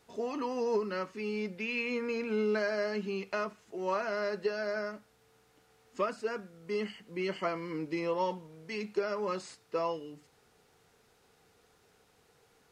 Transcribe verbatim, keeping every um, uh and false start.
يدخلون في دين الله أفواجا فسبح بحمد ربك واستغفر